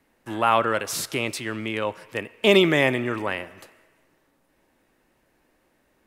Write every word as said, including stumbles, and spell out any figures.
louder at a scantier meal than any man in your land.